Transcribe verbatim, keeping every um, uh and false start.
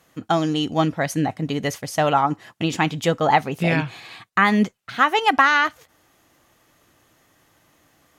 only one person that can do this for so long when you're trying to juggle everything. Yeah. And having a bath